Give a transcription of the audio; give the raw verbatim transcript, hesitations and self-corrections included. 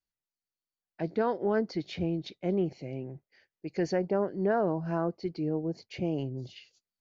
I don't want to change anything because I don't know how to deal with change.